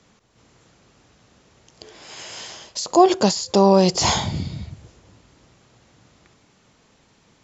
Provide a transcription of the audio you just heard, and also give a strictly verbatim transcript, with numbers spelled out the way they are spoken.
сколько стоит